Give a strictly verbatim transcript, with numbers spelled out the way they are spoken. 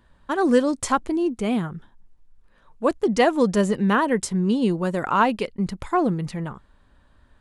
on a little tuppenny dam. What the devil does it matter to me whether I get into Parliament or not?